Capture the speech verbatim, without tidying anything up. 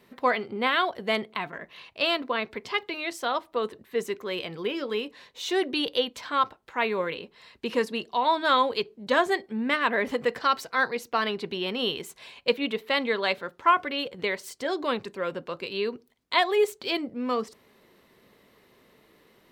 important now than ever, and why protecting yourself, both physically and legally, should be a top priority. Because we all know it doesn't matter that the cops aren't responding to B and Es. If you defend your life or property, they're still going to throw the book at you, at least in most